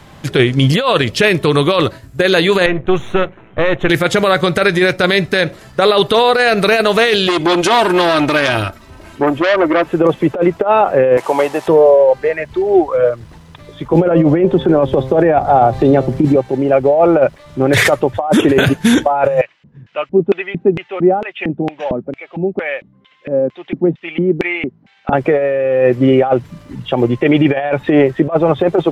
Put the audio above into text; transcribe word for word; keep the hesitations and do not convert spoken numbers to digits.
i migliori centouno gol della Juventus, e ce li facciamo raccontare direttamente dall'autore Andrea Novelli. Buongiorno Andrea. Buongiorno, grazie dell'ospitalità. Eh, come hai detto bene tu, eh, siccome la Juventus nella sua storia ha segnato più di ottomila gol, non è stato facile fare dal punto di vista editoriale centouno gol, perché comunque eh, tutti questi libri, anche di, diciamo, di temi diversi, si basano sempre su